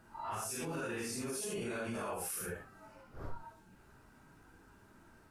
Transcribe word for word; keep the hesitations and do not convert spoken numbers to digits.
a seconda delle situazioni che la vita offre.